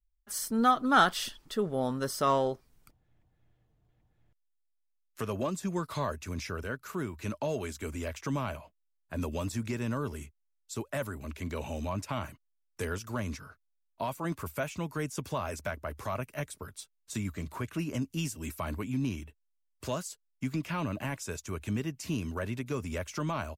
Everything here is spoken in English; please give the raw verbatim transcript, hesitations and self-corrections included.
That's not much to warm the soul. For the ones who work hard to ensure their crew can always go the extra mile, and the ones who get in early so everyone can go home on time, there's Grainger, offering professional-grade supplies backed by product experts so you can quickly and easily find what you need. Plus, you can count on access to a committed team ready to go the extra mile